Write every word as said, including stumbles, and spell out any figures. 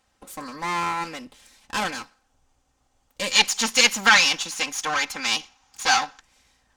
from her mom, and I don't know. It, it's just, it's a very interesting story to me. So,